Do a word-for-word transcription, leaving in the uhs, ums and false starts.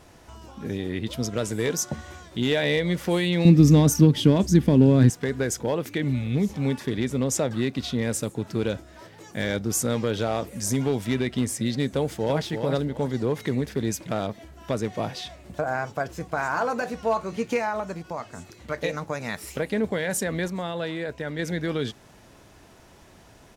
ritmos brasileiros. E a Amy foi em um dos nossos workshops e falou a respeito da escola. Eu fiquei muito, muito feliz. Eu não sabia que tinha essa cultura é, do samba já desenvolvida aqui em Sydney, tão forte. E quando ela me convidou, eu fiquei muito feliz para fazer parte. Para participar. Ala da Pipoca. O que, que é a Ala da Pipoca? Para quem é, não conhece. Para quem não conhece, é a mesma ala aí, tem a mesma ideologia.